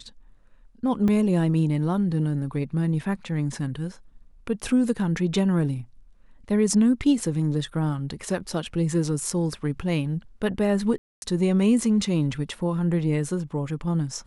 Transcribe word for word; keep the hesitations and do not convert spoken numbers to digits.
Not merely, I mean, in London and the great manufacturing centres, but through the country generally. There is no piece of English ground, except such places as Salisbury Plain, but bears witness to the amazing change which four hundred years has brought upon us.